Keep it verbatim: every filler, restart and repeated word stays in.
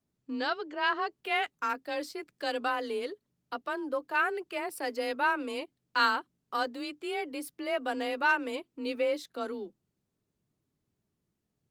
नव ग्राहककेँ आकर्षित करबा लेल अपन दोकानकेँ सजयबामे आ अद्वितीय डिस्प्ले बनयबामे निवेश करू।